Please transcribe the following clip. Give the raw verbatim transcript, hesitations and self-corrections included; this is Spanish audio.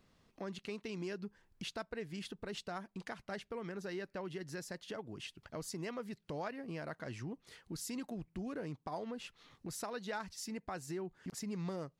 onde Quem Tem Medo está previsto para estar em cartaz pelo menos aí até o dia dezessete de agosto. É o Cinema Vitória, em Aracaju, o Cine Cultura, em Palmas, o Sala de Arte Cine Paseu e o Cineman,